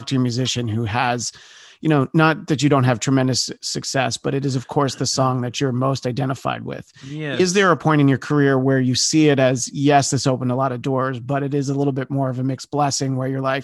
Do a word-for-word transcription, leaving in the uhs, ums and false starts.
to a musician who has, you know, not that you don't have tremendous success, but it is, of course, the song that you're most identified with. Yes. Is there a point in your career where you see it as, yes, this opened a lot of doors, but it is a little bit more of a mixed blessing where you're like,